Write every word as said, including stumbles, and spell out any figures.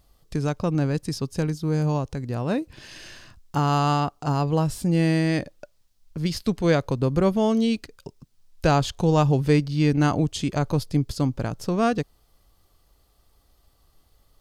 tie základné veci, socializuje ho a tak ďalej. A, a vlastne vystupuje ako dobrovoľník, tá škola ho vedie, naučí, ako s tým psom pracovať.